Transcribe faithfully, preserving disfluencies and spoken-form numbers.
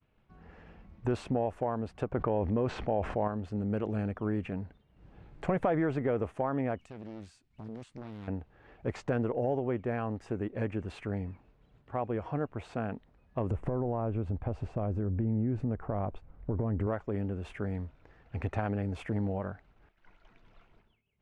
This small farm is typical of most small farms in the Mid-Atlantic region. twenty-five years ago, the farming activities on this land extended all the way down to the edge of the stream. Probably one hundred percent of the fertilizers and pesticides that were being used in the crops were going directly into the stream and contaminating the stream water.